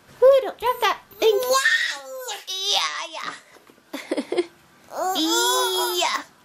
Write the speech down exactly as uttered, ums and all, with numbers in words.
Ooh, don't drop that. Thank you. Yeah, yeah. Yeah.